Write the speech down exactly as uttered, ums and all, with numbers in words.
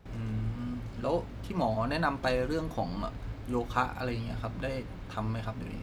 แล้วที่หมอแนะนำไปเรื่องของโยคะอะไรอย่างเงี้ยครับได้ทำไหมครับเดี๋ยวนี้